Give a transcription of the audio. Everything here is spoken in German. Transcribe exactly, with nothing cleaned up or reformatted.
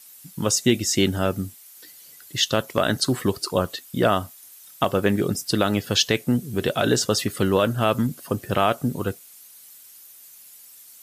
was wir gesehen haben. Die Stadt war ein Zufluchtsort, ja, aber wenn wir uns zu lange verstecken, würde alles, was wir verloren haben, von Piraten oder